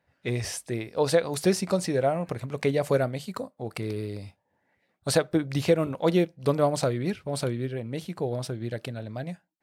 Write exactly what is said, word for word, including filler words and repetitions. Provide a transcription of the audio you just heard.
Este, o sea, ¿ustedes sí consideraron, por ejemplo, que ella fuera a México? O que, o sea, p- dijeron, oye, ¿dónde vamos a vivir? ¿Vamos a vivir en México o vamos a vivir aquí en Alemania?